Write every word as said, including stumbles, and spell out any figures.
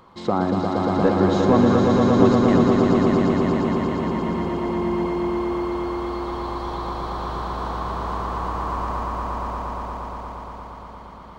Signs that her slumber was ended.